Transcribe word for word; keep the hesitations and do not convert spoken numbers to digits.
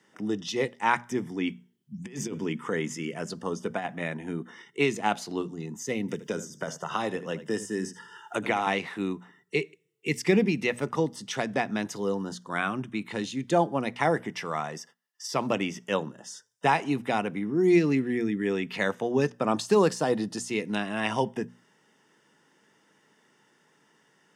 legit, actively, visibly crazy, as opposed to Batman, who is absolutely insane but does his best to hide it. Like, this is a guy who it, it's going to be difficult to tread that mental illness ground, because you don't want to caricaturize somebody's illness. That you've got to be really, really, really careful with. But I'm still excited to see it, and I, and I hope that